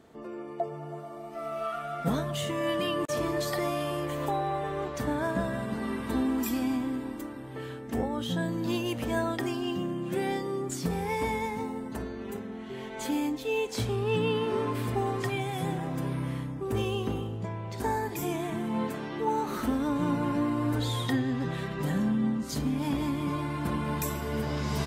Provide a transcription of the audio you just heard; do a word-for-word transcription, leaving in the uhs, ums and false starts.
往事林间随风的无言，我身已飘零人间，天已经覆灭你的脸，我何时能见？